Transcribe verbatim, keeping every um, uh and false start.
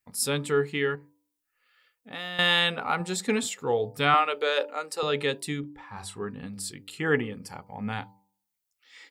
on center here. And I'm just going to scroll down a bit until I get to password and security and tap on that.